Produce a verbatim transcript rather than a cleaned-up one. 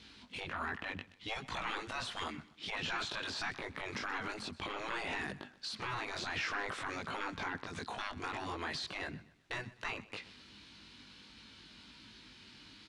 He directed, "You put on this one." He adjusted a second contrivance upon my head, smiling as I shrank from the contact of the cold metal on my skin. And think.